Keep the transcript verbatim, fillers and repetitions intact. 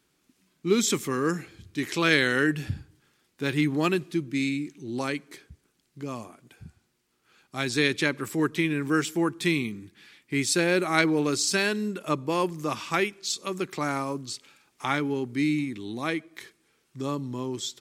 Lucifer declared that he wanted to be like God. Isaiah chapter fourteen and verse fourteen, he said, I will ascend above the heights of the clouds. I will be like the Most